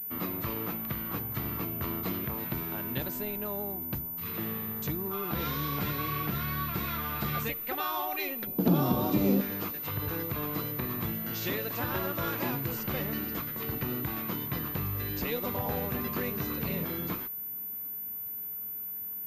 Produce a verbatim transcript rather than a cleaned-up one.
I never say no to a lady. I said, come on in, come on in. Share the time I have to spend till the morning brings the end.